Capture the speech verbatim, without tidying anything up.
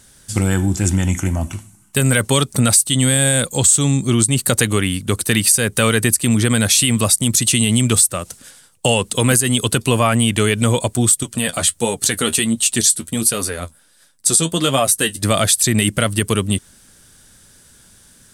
projevů té změny klimatu. Ten report nastiňuje osm různých kategorií, do kterých se teoreticky můžeme naším vlastním přičiněním dostat. Od omezení oteplování do jednoho a půl stupně až po překročení čtyř stupňů Celsia. Co jsou podle vás teď dva až tři nejpravděpodobnější?